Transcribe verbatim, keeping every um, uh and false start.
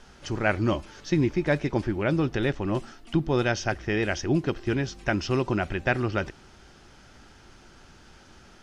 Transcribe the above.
Churrar no. Significa que configurando el teléfono tú podrás acceder a según qué opciones tan solo con apretar los laterales.